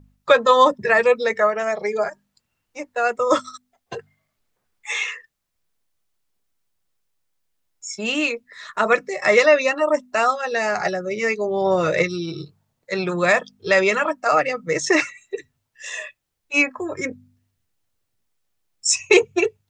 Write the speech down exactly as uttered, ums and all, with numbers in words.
cuando mostraron la cámara de arriba y estaba todo. Sí, aparte, allá le habían arrestado a la, a la dueña de como el, el lugar, la habían arrestado varias veces. Y, como- y- sí,